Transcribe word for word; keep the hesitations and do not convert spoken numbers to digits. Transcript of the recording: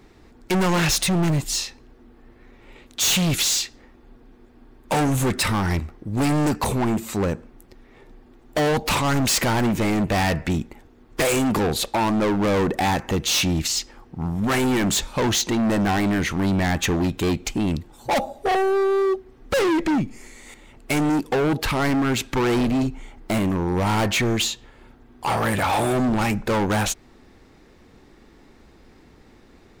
in the last two minutes. Chiefs, overtime, win the coin flip. All-time Scotty Van Bad beat. Bengals on the road at the Chiefs. Rams hosting the Niners rematch of Week eighteen. Ho ho, baby! And the old-timers Brady and Rodgers are at home like the rest.